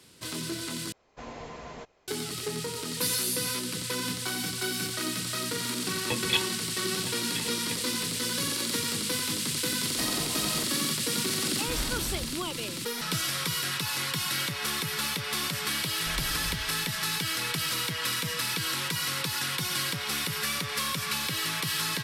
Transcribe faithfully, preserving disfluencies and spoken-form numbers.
Esto se mueve.